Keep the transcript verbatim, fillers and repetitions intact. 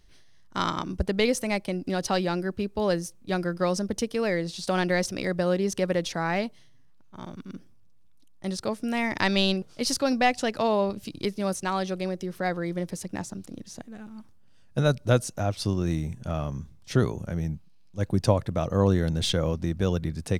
Um, but the biggest thing I can, you know, tell younger people is younger girls in particular is just don't underestimate your abilities, give it a try. Um, and just go from there. I mean, it's just going back to like, oh, if you, you know, it's knowledge you'll gain with you forever, even if it's like not something you decide on. And that that's absolutely um, true. I mean, like we talked about earlier in the show, the ability to take